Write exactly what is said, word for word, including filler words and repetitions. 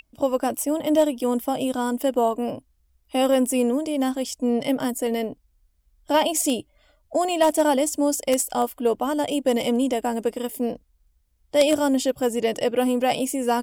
Provokation in der Region vor Iran verborgen. Hören Sie nun die Nachrichten im Einzelnen. Raisi: Unilateralismus ist auf globaler Ebene im Niedergang begriffen. Der iranische Präsident Ebrahim Raisi sagte